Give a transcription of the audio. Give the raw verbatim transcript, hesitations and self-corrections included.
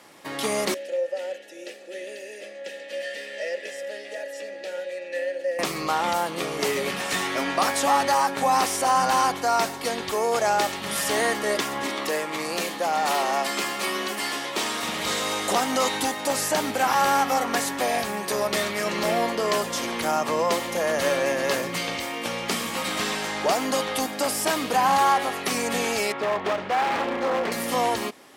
Che ritrovarti qui e risvegliarsi mani nelle mani. È un bacio ad acqua salata che ancora più sete di te mi dà. Quando tutto sembrava ormai spento, nel mio mondo cercavo te. Quando tutto sembrava finito, guardando in fondo